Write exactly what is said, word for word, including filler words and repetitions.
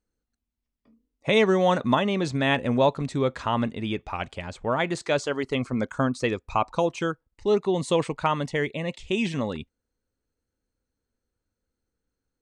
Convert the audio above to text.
Hey everyone, my name is Matt and welcome to a Common Idiot podcast where I discuss everything from the current state of pop culture, political and social commentary, and occasionally